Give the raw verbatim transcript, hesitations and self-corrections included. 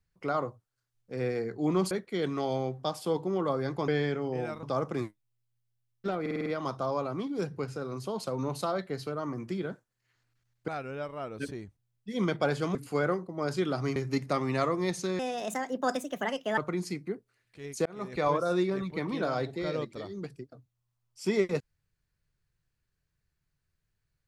claro. Eh, uno sé que no pasó como lo habían contado, pero Era... al principio le había matado al amigo y después se lanzó. O sea, uno sabe que eso era mentira. Claro, era raro, sí. Sí, me pareció muy... Fueron, como decir, las mismas dictaminaron ese... Eh, esa hipótesis que fuera que queda... Al principio, que, sean que los después, que ahora digan y que, mira, hay que, hay que investigar. Sí, es...